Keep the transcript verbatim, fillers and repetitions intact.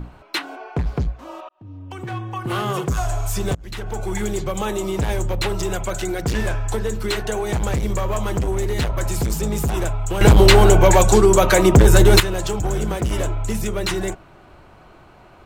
Sina pite poko uni bamani ninayo babonje na parking ajira content creator we amaimba wama ndowerera pati susi nisira mwana mungono babakuru bakanipeza yose na jombo imagira nizibanjine